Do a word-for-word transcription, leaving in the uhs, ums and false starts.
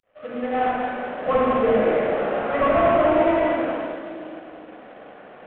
Primera,